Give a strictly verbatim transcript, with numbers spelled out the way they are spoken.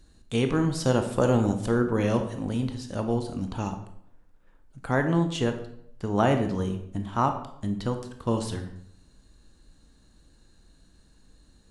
Abram set a foot on the third rail and leaned his elbows on the top. The cardinal chipped delightedly and hopped and tilted closer.